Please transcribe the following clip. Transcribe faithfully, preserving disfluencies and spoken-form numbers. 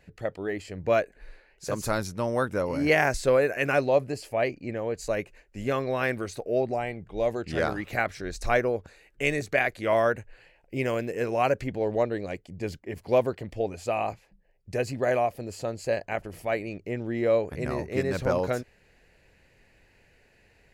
preparation. But sometimes it don't work that way. Yeah, so, and, and I love this fight. You know, it's like the young lion versus the old lion. Glover trying yeah. to recapture his title in his backyard. You know, and a lot of people are wondering, like, does if Glover can pull this off, does he ride off in the sunset after fighting in Rio, in, know, in his home country?